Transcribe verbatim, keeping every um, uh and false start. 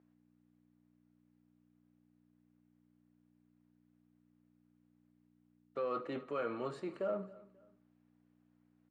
Todo tipo de música.